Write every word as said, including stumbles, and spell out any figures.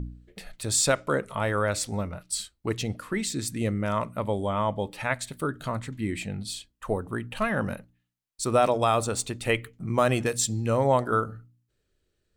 to separate I R S limits, which increases the amount of allowable tax-deferred contributions toward retirement. So that allows us to take money that's no longer